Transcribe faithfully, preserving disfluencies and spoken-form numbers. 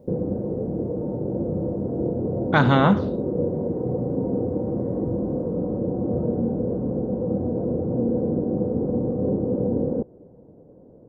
อ่าฮะ